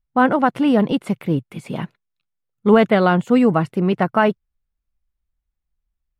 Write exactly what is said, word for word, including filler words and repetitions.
vaan ovat liian itsekriittisiä. Luetellaan sujuvasti, mitä kaikki